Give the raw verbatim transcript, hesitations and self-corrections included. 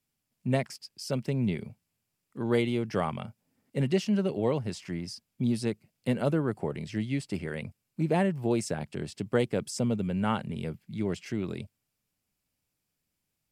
Next, something new. Radio drama. In addition to the oral histories, music, and other recordings you're used to hearing, we've added voice actors to break up some of the monotony of yours truly.